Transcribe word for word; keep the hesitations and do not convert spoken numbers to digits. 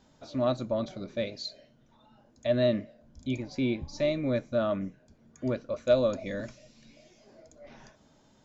some lots of bones for the face. And then you can see same with um, with Othello here.